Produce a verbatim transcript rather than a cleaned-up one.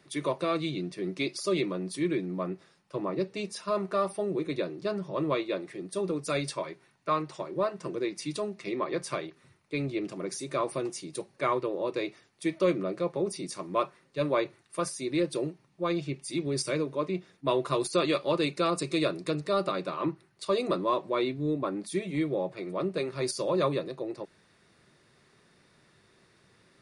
主國家依然團結，雖然民主聯盟同埋一啲參加峰會嘅人因捍衛人權遭到制裁，但台灣同佢哋始終企埋一齊。經驗同埋歷史教訓持續教導我哋，絕對唔能夠保持沉默，因為忽視呢一種威脅只會使到嗰啲謀求削弱我哋價值嘅人更加大膽。蔡英文話：維護民主與和平穩定係所有人嘅共同。